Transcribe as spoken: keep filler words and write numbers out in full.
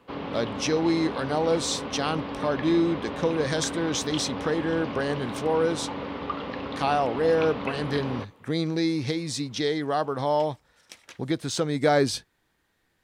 uh, Joey Ornelas, John Pardue, Dakota Hester, Stacy Prater, Brandon Flores, Kyle Rare, Brandon Greenlee, Hazy J, Robert Hall. We'll get to some of you guys